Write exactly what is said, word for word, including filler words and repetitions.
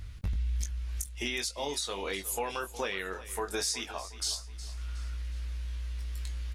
He is also a former player for the Seahawks.